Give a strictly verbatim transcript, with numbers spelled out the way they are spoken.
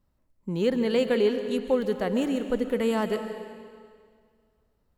நீர்நிலைகளில் இப்பொழுது தண்ணீர் இருப்பது கிடையாது.